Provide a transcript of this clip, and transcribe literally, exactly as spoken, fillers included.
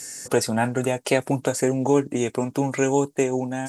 presionando ya que a punto de hacer un gol y de pronto un rebote, una